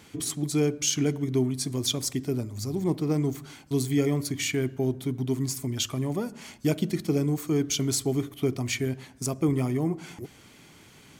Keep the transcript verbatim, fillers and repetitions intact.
w słudze przyległych do ulicy Warszawskiej terenów, zarówno terenów rozwijających się pod budownictwo mieszkaniowe, jak i tych terenów przemysłowych, które tam się zapełniają.